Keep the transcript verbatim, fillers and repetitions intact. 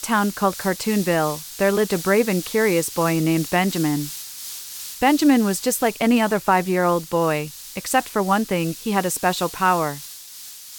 town called Cartoonville, there lived a brave and curious boy named Benjamin. Benjamin was just like any other five-year-old boy, except for one thing: he had a special power.